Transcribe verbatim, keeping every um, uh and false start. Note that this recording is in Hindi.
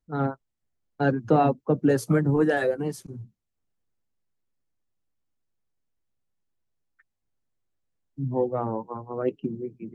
हाँ। अरे तो आपका प्लेसमेंट हो जाएगा ना इसमें। होगा होगा हाँ भाई, कीजिए कीजिए।